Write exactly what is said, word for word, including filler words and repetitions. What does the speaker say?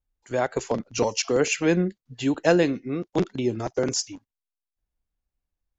Werke von George Gershwin, Duke Ellington und Leonard Bernstein.